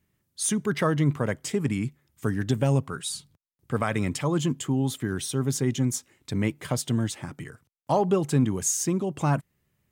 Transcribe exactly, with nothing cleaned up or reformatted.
Supercharging productivity for your developers. Providing intelligent tools for your service agents to make customers happier. All built into a single platform.